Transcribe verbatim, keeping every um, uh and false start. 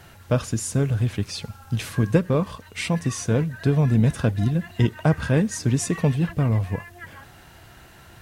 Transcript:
par ses seules réflexions. Il faut d'abord chanter seul devant des maîtres habiles et après se laisser conduire par leur voix.